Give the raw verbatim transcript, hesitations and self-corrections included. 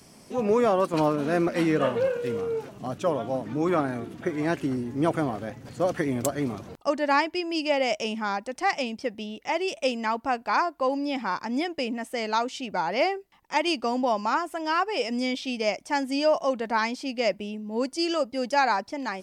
မိုးရွာတော့ကျွန်တော်လည်းအေးရတော့အိမ်မှာအာကြောက်တော့ဗောမိုးရွာရင်ဖိအိမ်ကဒီမြောက်ဖက်မှာပဲဆိုတော့ဖိအိမ်တော့အိမ်မှာအုတ်တိုင်းပြမိခဲ့တဲ့အိမ်ဟာတစ်ထပ်အိမ်ဖြစ်ပြီးအဲ့ဒီအိမ်နောက်ဘက်ကကုန်းမြင့်ဟာအမြင့်ပေ၂၀လောက်ရှိပါတယ်အဲ့ဒီကုန်းပေါ်မှာ၁၅ပေအမြင့်ရှိတဲ့ခြံစည်းရိုးအုတ်တိုင်းရှိခဲ့ပြီးမိုးကြီးလို့ပြိုကျတာဖြစ်နိုင်